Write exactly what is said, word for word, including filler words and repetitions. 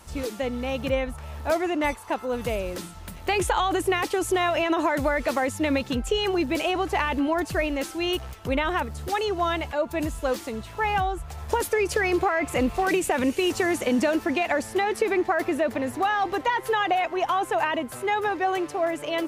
to the negatives over the next couple of days. Thanks to all this natural snow and the hard work of our snowmaking team, we've been able to add more terrain this week. We now have twenty-one open slopes and trails, plus three terrain parks and forty-seven features. And don't forget, our snow tubing park is open as well, but that's not it. We also added snowmobiling tours and